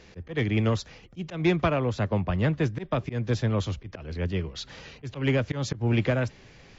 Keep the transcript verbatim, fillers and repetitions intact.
de peregrinos y también para los acompañantes de pacientes en los hospitales gallegos. Esta obligación se publicará